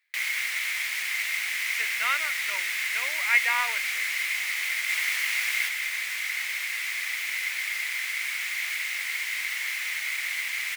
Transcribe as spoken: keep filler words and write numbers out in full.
He says, no, no, no, no idolatry.